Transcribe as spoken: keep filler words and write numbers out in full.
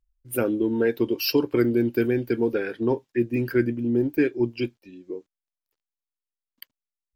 utilizzando un metodo sorprendentemente moderno ed incredibilmente oggettivo.